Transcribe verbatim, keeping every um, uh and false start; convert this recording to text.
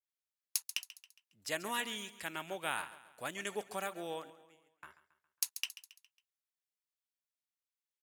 Januari kana Muga kwanyu nĩ gũkoragwo